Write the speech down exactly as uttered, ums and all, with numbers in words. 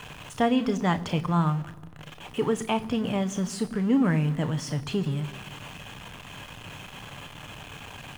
Study does not take long. It was acting as a supernumerary that was so tedious.